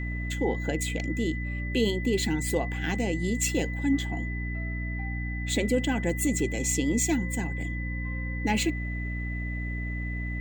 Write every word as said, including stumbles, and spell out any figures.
处和全地，并地上所爬的一切昆虫。神就照着自己的形象造人，乃是